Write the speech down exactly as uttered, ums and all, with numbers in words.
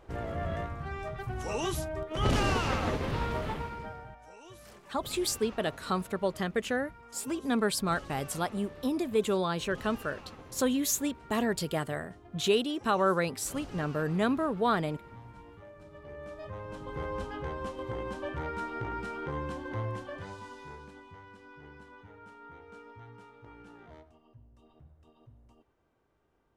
Helps you sleep at a comfortable temperature? Sleep Number smart beds let you individualize your comfort, so you sleep better together. J D Power ranks Sleep Number number one in